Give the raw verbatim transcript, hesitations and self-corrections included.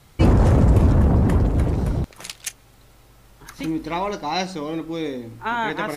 Se me traba la cabeza, ahora no puede. Ah,